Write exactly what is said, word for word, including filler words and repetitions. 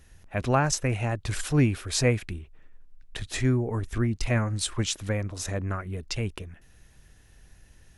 At last they had to flee for safety, to two or three towns which the Vandals had not yet taken.